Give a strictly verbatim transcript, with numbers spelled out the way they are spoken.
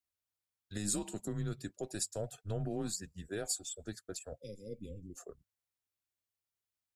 Les autres communautés protestantes, nombreuses et diverses, sont d'expression arabe et anglophone.